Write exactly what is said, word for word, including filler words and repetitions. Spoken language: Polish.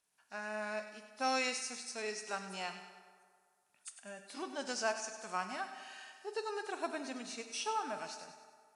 I to jest coś, co jest dla mnie trudne do zaakceptowania, dlatego my trochę będziemy dzisiaj przełamywać ten